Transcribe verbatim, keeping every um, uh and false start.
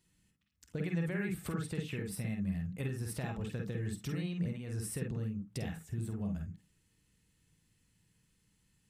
Like in the very first issue of Sandman, it is established that there's Dream and he has a sibling, Death, who's a woman.